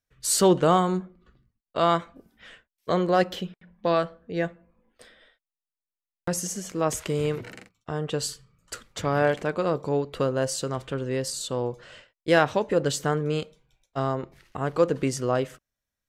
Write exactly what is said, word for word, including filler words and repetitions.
So dumb. Uh, unlucky, but yeah. Guys, this is the last game. I'm just too tired. I gotta go to a lesson after this, so yeah, I hope you understand me. Um, I got a busy life.